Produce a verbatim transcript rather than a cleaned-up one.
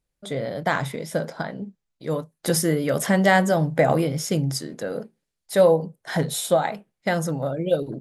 觉得大学社团有就是有参加这种表演性质的就很帅，像什么热舞